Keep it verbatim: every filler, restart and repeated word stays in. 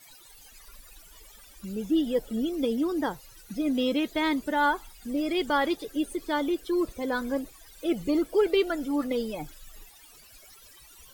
मिगी यकीन नेईं होंदा जे मेरे भैन भ्रा मेरे बारे च इस चाल्ली झूठ फैलाङन। एह् बिल्कुल बी मंजूर नेईं ऐ।